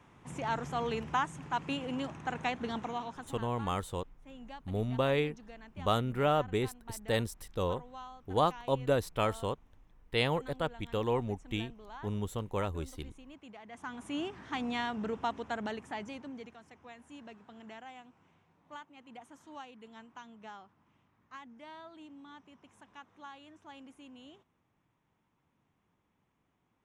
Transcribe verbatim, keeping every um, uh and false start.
si arus lalu lintas, tapi ini terkait dengan protokol kesehatan. চনৰ মাৰ্চত মুম্বাইৰ Bandra best ষ্টেণ্ডস্থিত walk of the ষ্টাৰ্ছত তেওঁৰ এটা পিতলৰ মূৰ্তি উন্মোচন কৰা হৈছিল। Tidak ada sanksi, hanya berupa putar balik saja, itu menjadi konsekuensi bagi pengendara yang platnya tidak sesuai dengan tanggal. Ada lima titik sekat lain selain di sini.